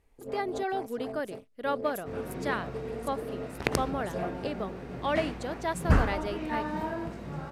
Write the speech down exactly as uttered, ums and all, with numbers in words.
ନୃତ୍ୟାଞ୍ଚଳଗୁଡ଼ିକରେ rubber, ଚା, coffee, କମଳା ଏବଂ ଅଳେଇଚ ଚାଷ କରାଯାଇଥାଏ ।